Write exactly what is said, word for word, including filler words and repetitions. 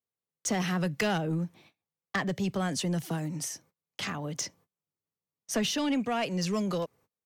to have a go at the people answering the phones. Coward. So Sean in Brighton has rung up